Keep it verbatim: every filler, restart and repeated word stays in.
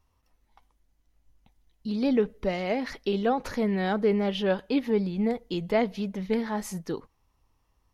Il est le père et l'entraîneur des nageurs Évelyne et David Verraszto.